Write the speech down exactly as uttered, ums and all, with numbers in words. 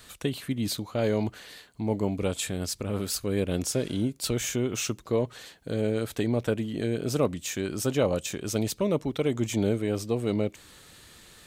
w tej chwili słuchają, mogą brać sprawy w swoje ręce i coś szybko w tej materii zrobić, zadziałać. Za niespełna półtorej godziny wyjazdowy mecz